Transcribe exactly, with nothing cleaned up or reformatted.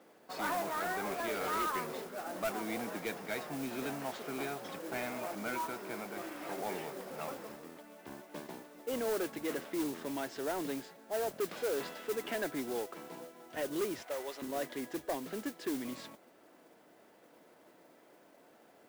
here Europeans, but we need to get guys from New Zealand, Australia, Japan, America, Canada, from all over now. In order to get a feel for my surroundings, I opted first for the canopy walk. At least I wasn't likely to bump into too many